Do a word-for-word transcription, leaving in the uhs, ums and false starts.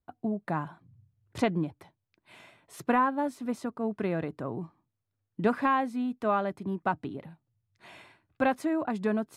U K. Předmět. Zpráva s vysokou prioritou. Dochází toaletní papír. Pracuju až do noci